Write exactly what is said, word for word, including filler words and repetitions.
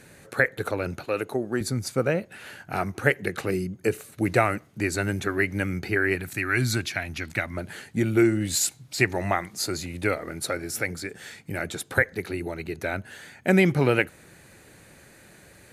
practical and political reasons for that. Um, practically, if we don't, there's an interregnum period. If there is a change of government, you lose several months as you do. And so there's things that, you know, just practically you want to get done. And then political.